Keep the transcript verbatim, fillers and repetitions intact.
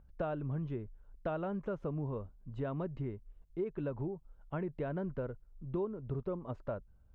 ताल म्हणजे तालांचा समूह ज्यामध्ये एक लघु आणि त्यानंतर दोन धृतम असतात.